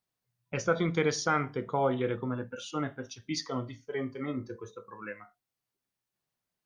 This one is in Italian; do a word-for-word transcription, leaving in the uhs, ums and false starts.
È stato interessante cogliere come le persone percepiscano differentemente questo problema.